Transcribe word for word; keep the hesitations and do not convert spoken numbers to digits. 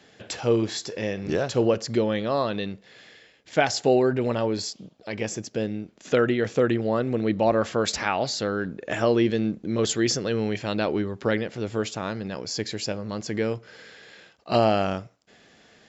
toast and yeah. to what's going on. And fast forward to when I was, I guess it's been thirty or thirty-one when we bought our first house, or hell, even most recently when we found out we were pregnant for the first time, and that was six or seven months ago. Uh,